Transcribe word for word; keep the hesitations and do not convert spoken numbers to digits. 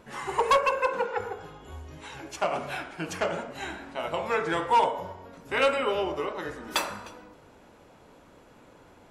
자, 일단 자, 선물을 드렸고 샐러드를 먹어보도록 하겠습니다.